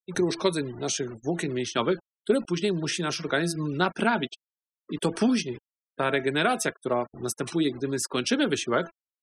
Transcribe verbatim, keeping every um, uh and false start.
mikrouszkodzeń naszych włókien mięśniowych, które później musi nasz organizm naprawić. I to później ta regeneracja, która następuje, gdy my skończymy wysiłek,